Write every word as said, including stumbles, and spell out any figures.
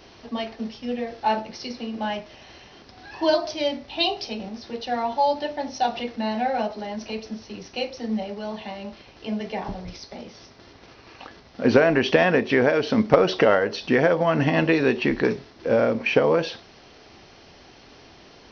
my computer, um, excuse me, my quilted paintings, which are a whole different subject matter of landscapes and seascapes, and they will hang in the gallery space. As I understand it, you have some postcards. Do you have one handy that you could uh, show us?